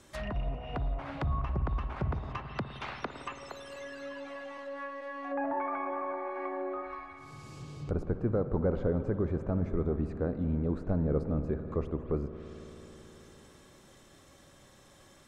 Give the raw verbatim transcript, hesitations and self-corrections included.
Perspektywa pogarszającego się stanu środowiska i nieustannie rosnących kosztów pozy...